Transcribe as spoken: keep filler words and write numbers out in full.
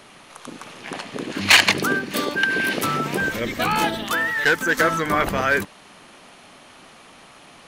Könntest dich ganz normal verhalten.